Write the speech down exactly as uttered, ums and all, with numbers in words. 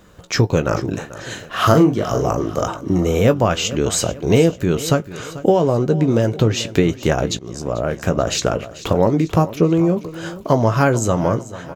Çok önemli. Hangi alanda neye başlıyorsak, ne yapıyorsak o alanda bir mentorship'e ihtiyacımız var arkadaşlar. Tamam, bir patronun yok ama her zaman